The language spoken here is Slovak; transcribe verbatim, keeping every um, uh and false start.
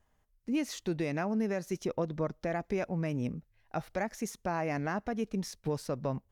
Dnes študuje na univerzite odbor terapia umením a v praxi spája nápaditým spôsobom